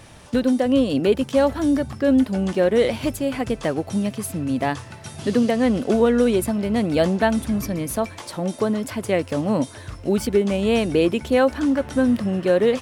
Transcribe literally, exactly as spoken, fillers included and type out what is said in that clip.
노동당이 메디케어 환급금 동결을 해제하겠다고 공약했습니다. 노동당은 오월로 예상되는 연방 총선에서 정권을 차지할 경우 오십 일 내에 메디케어 환급금 동결을